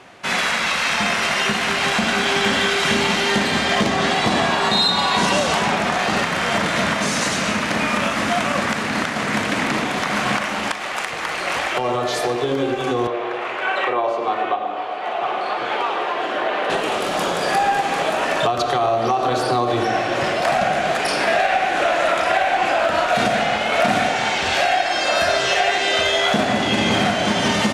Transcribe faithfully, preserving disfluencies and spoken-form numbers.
Na číslo devět Mido, prvá osobná chyba. Lačka, dva trestné hody.